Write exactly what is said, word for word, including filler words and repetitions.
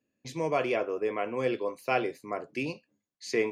Mismo variado de Manuel González Martí se